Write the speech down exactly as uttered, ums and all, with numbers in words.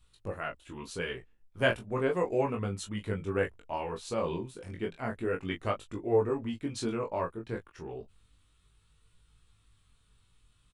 Perhaps you will say that whatever ornaments we can direct ourselves and get accurately cut to order we consider architectural.